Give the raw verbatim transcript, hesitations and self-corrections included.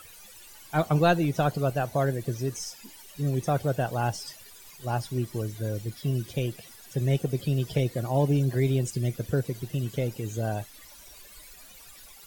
I'm glad that you talked about that part of it, because it's, you know, we talked about that last last week, was the bikini cake. To make a bikini cake and all the ingredients to make the perfect bikini cake is uh,